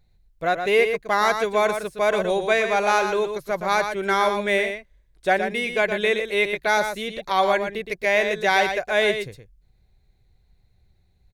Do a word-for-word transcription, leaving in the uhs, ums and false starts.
प्रत्येक पाँच वर्ष पर होबयवला लोकसभा चुनावमे चण्डीगढ़ लेल एकटा सीट आवण्टित कयल जाइत अछि।